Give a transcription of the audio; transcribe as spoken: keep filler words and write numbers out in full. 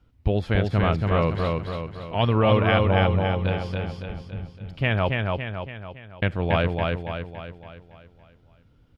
Bulls fans Bulls come fans out come out droves. droves. On the road, at home, at home. Can't help, can't help, can't help, can't help. And for life, life, life, life, life, life.